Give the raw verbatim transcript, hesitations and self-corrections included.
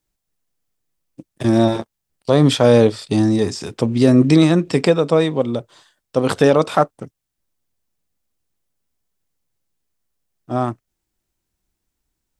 آه، والله مش عارف يعني. طب يعني اديني انت كده طيب، ولا طب اختيارات حتى. اه